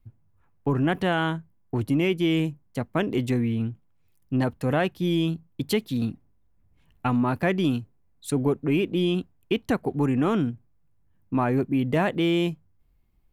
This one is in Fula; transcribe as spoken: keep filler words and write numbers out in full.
ɓurnata ujineje capanɗe jowi naftoraki e ceki. Amma kadi so goɗɗo yiɗi itta ko ɓuri non ma yoɓi daaɗe